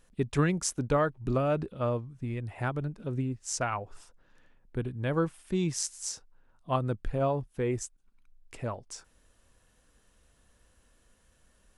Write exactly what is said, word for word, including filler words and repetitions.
It drinks the dark blood of the inhabitant of the south, but it never feasts on the pale-faced Celt.